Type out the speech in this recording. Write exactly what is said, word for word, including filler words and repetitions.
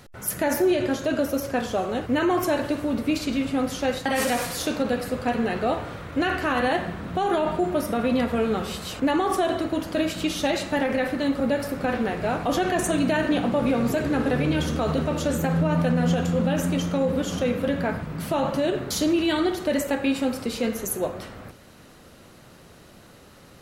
skazuje każdego z oskarżonych na mocy artykułu dwieście dziewięćdziesiąt sześć paragraf trzy kodeksu karnego na karę po roku pozbawienia wolności. Na mocy artykułu czterdzieści sześć paragraf jeden kodeksu karnego orzeka solidarnie obowiązek naprawienia szkody poprzez zapłatę na rzecz Lubelskiej Szkoły Wyższej w Rykach kwoty trzy miliony czterysta pięćdziesiąt tysięcy złotych.